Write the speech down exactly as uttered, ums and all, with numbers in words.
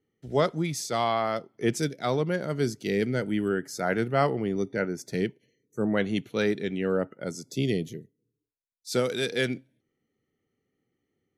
what we saw, it's an element of his game that we were excited about when we looked at his tape from when he played in Europe as a teenager. So, and